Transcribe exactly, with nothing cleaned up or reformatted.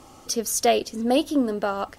state is making them bark,